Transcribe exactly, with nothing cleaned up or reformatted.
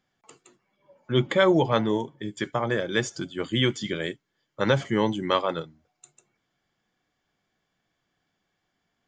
Le kaurano était parlé à l'est du rio Tigre, un affluent du Marañón.